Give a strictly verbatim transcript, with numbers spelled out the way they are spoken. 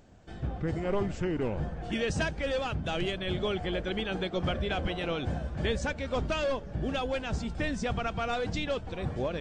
Peñarol cero. Y de saque de banda viene el gol que le terminan de convertir a Peñarol. Del saque costado, una buena asistencia para Palavecino. Tres jugadores.